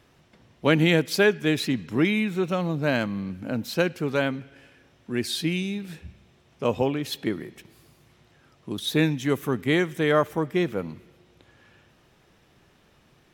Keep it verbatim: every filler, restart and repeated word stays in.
When he had said this, he breathed on them and said to them, "Receive the Holy Spirit. Whose sins you forgive, they are forgiven.